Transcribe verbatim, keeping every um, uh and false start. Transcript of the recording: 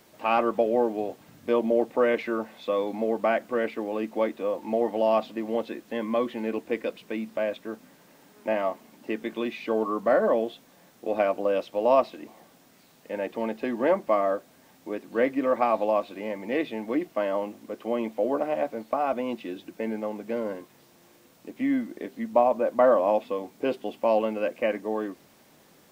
Tighter bore will build more pressure, so more back pressure will equate to more velocity. Once it's in motion, it'll pick up speed faster. Now, typically shorter barrels will have less velocity. In a twenty-two rimfire with regular high velocity ammunition, we found between four and a half and five inches, depending on the gun. If you if you bob that barrel, also pistols fall into that category.